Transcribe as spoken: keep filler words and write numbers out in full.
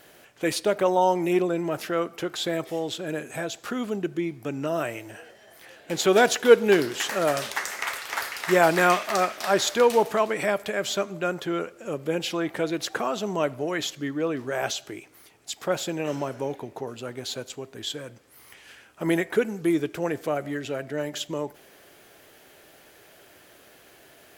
They stuck a long needle in my throat, took samples, and it has proven to be benign. And so that's good news. Uh, yeah, now, uh, I still will probably have to have something done to it eventually because it's causing my voice to be really raspy. It's pressing in on my vocal cords. I guess that's what they said. I mean, it couldn't be the twenty-five years I drank, smoked,